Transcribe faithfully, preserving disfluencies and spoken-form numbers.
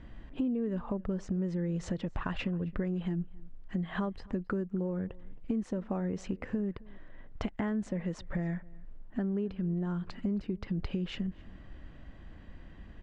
He knew the hopeless misery such a passion would bring him, and helped the good Lord, insofar as he could, to answer his prayer, and lead him not into temptation.